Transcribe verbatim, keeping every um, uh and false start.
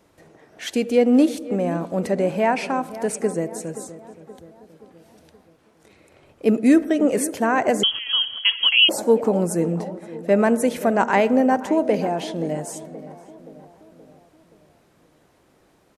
steht ihr nicht mehr unter der Herrschaft des Gesetzes. Im Übrigen ist klar ersichtlich, was die Auswirkungen sind, wenn man sich von der eigenen Natur beherrschen lässt.